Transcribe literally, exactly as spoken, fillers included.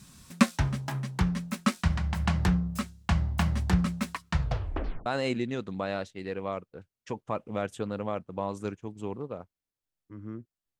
Ben eğleniyordum, bayağı şeyleri vardı. Çok farklı versiyonları vardı. Bazıları çok zordu da. Hı hı.